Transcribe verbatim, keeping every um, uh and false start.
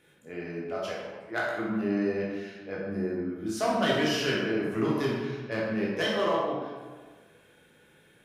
Y, Dlaczego? Jak y, y, Sąd Najwyższy w lutym y, tego roku